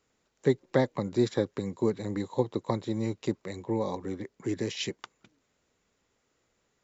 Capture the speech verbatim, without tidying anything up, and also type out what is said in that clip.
feedback on this has been good and we hope to continue keep and grow our read readership